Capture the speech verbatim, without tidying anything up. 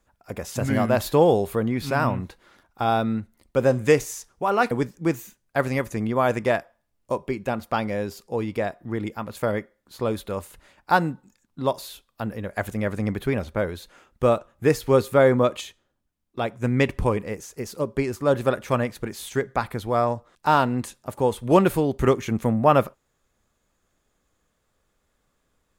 I guess, setting Mood. out their stall for a new sound. Mm. Um, but then this, what I like with with Everything Everything, you either get upbeat dance bangers or you get really atmospheric slow stuff, and lots, and you know, everything everything in between, I suppose. But this was very much like the midpoint. It's it's upbeat, there's loads of electronics, but it's stripped back as well. And of course, wonderful production from one of